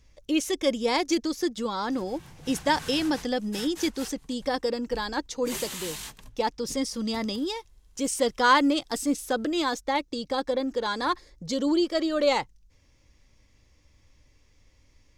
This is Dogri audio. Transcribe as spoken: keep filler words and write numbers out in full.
इस करियै जे तुस जोआन ओ, इसदा एह् मतलब नेईं जे तुस टीकाकरण कराना छोड़ी सकदे ओ। क्या तुसें सुनेआ नेईं ऐ जे सरकार ने असें सभनें आस्तै टीकाकरण कराना जरूरी करी ओड़ेआ ऐ?